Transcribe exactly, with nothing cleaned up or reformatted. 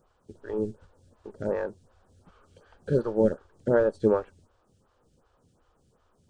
green, and cayenne. Because of the water. Alright, that's too much.